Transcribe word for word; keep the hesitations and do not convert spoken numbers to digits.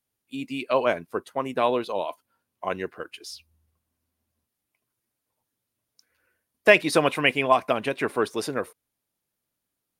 E D O N, for twenty dollars off on your purchase. Thank you so much for making Locked On Jets your first listen or